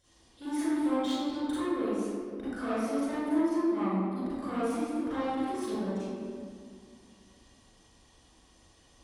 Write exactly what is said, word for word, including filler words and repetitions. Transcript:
It's unfortunate in two ways, because your time comes up now and because it's the part of facility.